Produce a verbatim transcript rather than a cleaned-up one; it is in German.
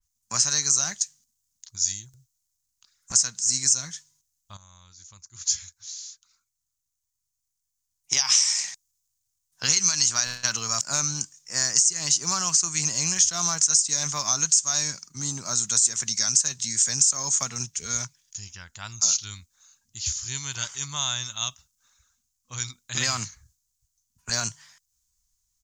Was hat er gesagt? Sie. Was hat sie gesagt? Uh, sie fand's gut. Ja. Reden wir nicht weiter drüber. Ähm, äh, ist die eigentlich immer noch so wie in Englisch damals, dass die einfach alle zwei Minuten, also dass die einfach die ganze Zeit die Fenster auf hat und, äh... Digga, ganz äh, schlimm. Ich friere mir da immer einen ab. Und, äh, Leon. Leon.